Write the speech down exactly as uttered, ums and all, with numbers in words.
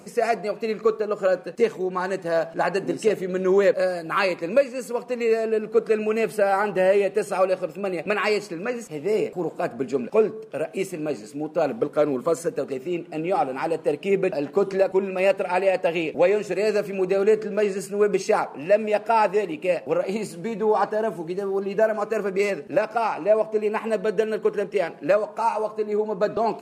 ساعدني وقت اللي الكتله الاخرى تاخذ معناتها العدد الكافي من النواب آه نعيط للمجلس، وقت اللي الكتله المنافسه عندها هي تسعه والاخر ثمانيه ما نعيطش للمجلس. هذا فروقات بالجمله. قلت رئيس المجلس مطالب بالقانون الفصل ستة وثلاثين ان يعلن على تركيبه الكتله كل ما يطرأ عليها تغيير وينشر هذا في مداولات المجلس نواب الشعب. لم يقع ذلك، والرئيس بيدو اعترفوا كده والاداره معترفه بهذا. لا قاع لا وقت اللي نحن بدلنا الكتله نتاعنا، لا وقع وقت اللي هما بدلوا.